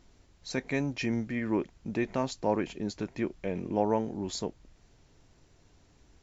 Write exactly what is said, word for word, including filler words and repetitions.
Second Chin Bee Road Data Storage Institute and Lorong Rusuk